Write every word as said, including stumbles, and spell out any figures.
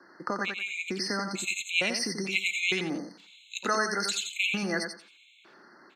Οικοδοτήσεων της ες ντι σι μου, πρόεδρος της κοινωνίας.